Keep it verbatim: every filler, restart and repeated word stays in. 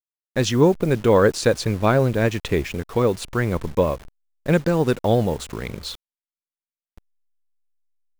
As you open the door, it sets in violent agitation a coiled spring up above, and a bell that almost rings.